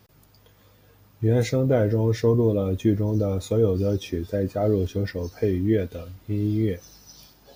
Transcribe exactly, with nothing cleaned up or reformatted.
原声带中收录了剧中的所有歌曲再加入选手配乐的音乐。